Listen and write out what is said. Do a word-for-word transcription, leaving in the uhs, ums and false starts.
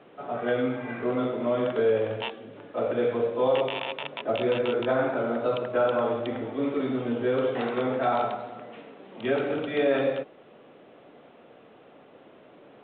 Avem împreună cu noi pe fratele Păstor, Gabriel Gărgan, care în această seară va vesti Cuvântul lui Dumnezeu și ne rugăm ca El să fie